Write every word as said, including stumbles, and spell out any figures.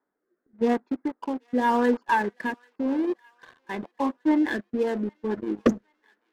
Their typical flowers are capsules and often appear before the root.